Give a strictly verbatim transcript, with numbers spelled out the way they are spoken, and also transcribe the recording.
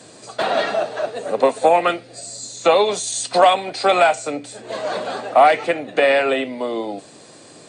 A performance so scrum-trilescent, I can barely move.